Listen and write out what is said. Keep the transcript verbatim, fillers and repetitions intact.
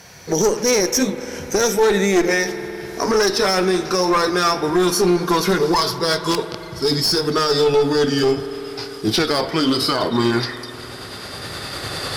There too. That's what it is, man. I'm gonna let y'all niggas go right now, but real soon we're gonna turn the watch back up. It's eighty-seven point nine YOLO Radio. And check our playlist out, man.